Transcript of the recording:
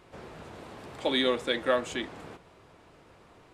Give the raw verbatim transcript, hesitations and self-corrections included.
polyurethane ground sheet.